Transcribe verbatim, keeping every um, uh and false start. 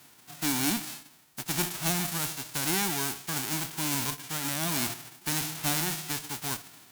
a few weeks. It's a good time for us to study it. We're sort of in between books right now. We finished Titus just before